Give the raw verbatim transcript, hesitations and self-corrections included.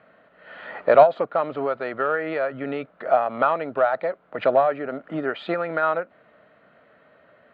It also comes with a very uh, unique uh, mounting bracket, which allows you to either ceiling mount it